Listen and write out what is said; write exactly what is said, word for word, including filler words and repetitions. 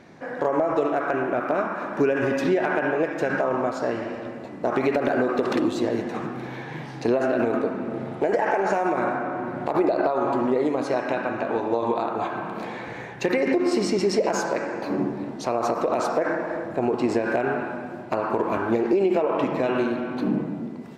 Ramadan akan apa? Bulan Hijriah akan mengejar tahun Masehi. Tapi kita tidak nutup di usia itu. Jelas tidak nutup. Nanti akan sama. Tapi tidak tahu dunia ini masih ada kan? Tidak. Wallahu a'lam. Jadi itu sisi-sisi aspek. Salah satu aspek kemukjizatan Al-Quran. Yang ini kalau digali